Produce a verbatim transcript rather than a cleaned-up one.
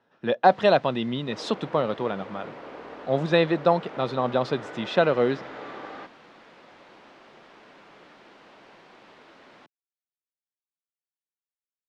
Le après la pandémie n'est surtout pas un retour à la normale. On vous invite donc dans une ambiance auditive chaleureuse